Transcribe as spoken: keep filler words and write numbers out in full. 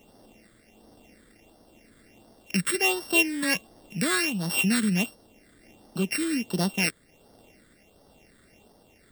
一番線のドアが閉まります。ご注意ください。